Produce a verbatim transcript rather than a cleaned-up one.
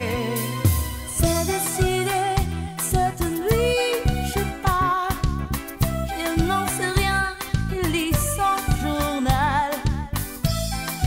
C'est décidé, cette nuit je pars. Il n'en sait rien, il lit son journal.